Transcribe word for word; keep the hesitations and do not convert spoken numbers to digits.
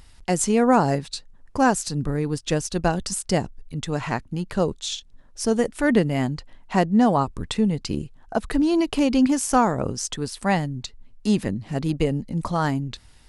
As he arrived, Glastonbury was just about to step into a hackney coach, so that Ferdinand had no opportunity of communicating his sorrows to his friend, even had he been inclined.